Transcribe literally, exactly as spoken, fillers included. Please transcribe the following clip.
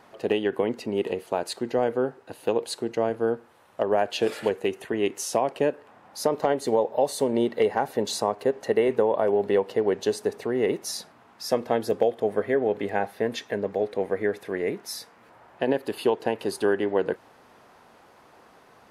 Today you're going to need a flat screwdriver, a Phillips screwdriver, a ratchet with a three eighths socket. Sometimes you will also need a half inch socket. Today though I will be okay with just the three eighths. Sometimes the bolt over here will be half inch and the bolt over here three eighths. And if the fuel tank is dirty where the